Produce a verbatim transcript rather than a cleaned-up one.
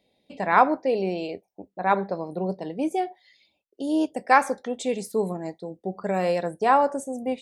работа или работа в друга телевизия и така се отключи рисуването. Покрай раздялата с бившия